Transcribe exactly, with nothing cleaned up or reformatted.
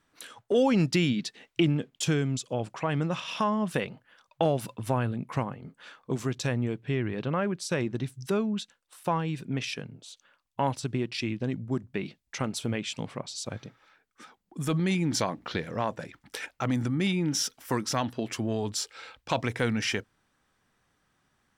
or indeed in terms of crime and the halving of violent crime over a ten-year period. And I would say that if those five missions are to be achieved, then it would be transformational for our society. The means aren't clear, are they? I mean, the means, for example, towards public ownership